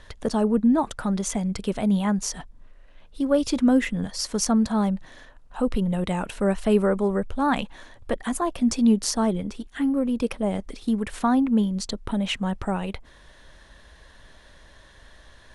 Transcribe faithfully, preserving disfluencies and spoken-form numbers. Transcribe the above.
that I would not condescend to give any answer. He waited motionless for some time, hoping no doubt for a favourable reply, but as I continued silent he angrily declared that he would find means to punish my pride.